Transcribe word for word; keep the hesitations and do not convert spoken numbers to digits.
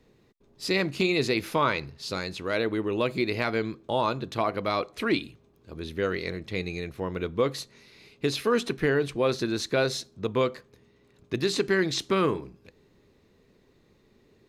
Sam Kean is a fine science writer. We were lucky to have him on to talk about three of his very entertaining and informative books. His first appearance was to discuss the book The Disappearing Spoon.